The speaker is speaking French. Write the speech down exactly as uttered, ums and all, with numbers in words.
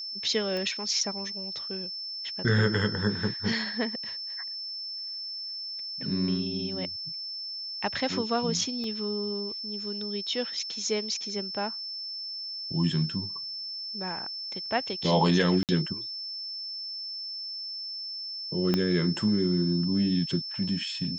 Au pire, euh, je pense qu'ils s'arrangeront entre eux. Je sais pas trop. Mais ouais. Hmm, Après, faut voir ok. aussi niveau, niveau nourriture, ce qu'ils aiment, ce qu'ils aiment pas. Oui, j'aime tout. Bah, peut-être pas, peut-être Bah, qu'ils Aurélien, oui, j'aime tout. Aurélien, il aime tout, mais euh, Louis, il est peut-être plus difficile.